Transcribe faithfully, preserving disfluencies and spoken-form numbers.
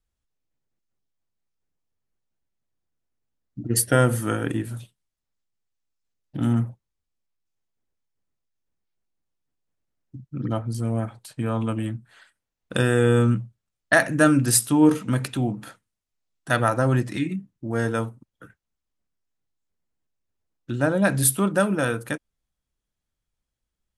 جوستاف آه، ايفل. مم. لحظة واحدة، يلا بينا. أم، أقدم دستور مكتوب تبع دولة إيه؟ ولو لا لا لا، دستور دولة كانت.